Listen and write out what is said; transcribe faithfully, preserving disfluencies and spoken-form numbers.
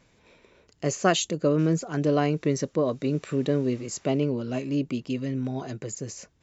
as such the government's underlying principle of being prudent with its spending will likely be given more emphasis